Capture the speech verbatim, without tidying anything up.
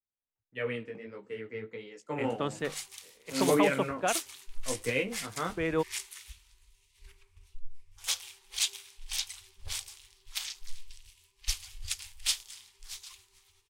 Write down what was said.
Ya voy entendiendo, ok, ok, ok. Es como... Entonces, es como House of Cards. Ok, ajá. Pero...